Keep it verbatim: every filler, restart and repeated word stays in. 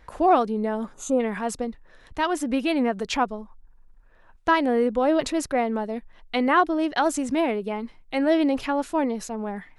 Quarreled, you know, she and her husband. That was the beginning of the trouble. Finally, the boy went to his grandmother, and now believe Elsie's married again, and living in California somewhere.